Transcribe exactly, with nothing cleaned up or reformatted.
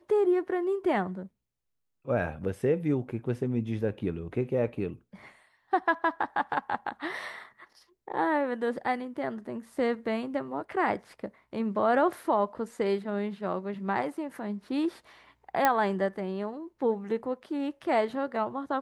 teria pra Nintendo? Ué, você viu, o que que você me diz daquilo? O que que é aquilo? Ai, meu Deus, a Nintendo tem que ser bem democrática. Embora o foco sejam os jogos mais infantis, ela ainda tem um público que quer jogar o Mortal